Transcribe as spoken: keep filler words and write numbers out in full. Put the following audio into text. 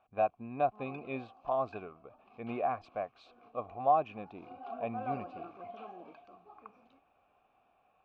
that nothing is positive in the aspects of homogeneity and unity.